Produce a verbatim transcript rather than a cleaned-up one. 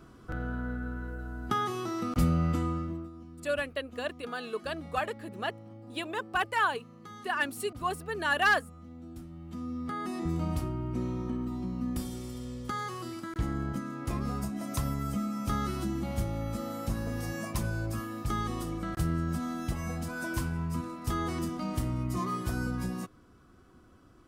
ریسٹورنٹن کٔر تمن لوٗکن گۄڈٕ خدمت یم مےٚ پتہٕ آیہ تہٕ امہ سۭتۍ گوس بہٕ ناراض۔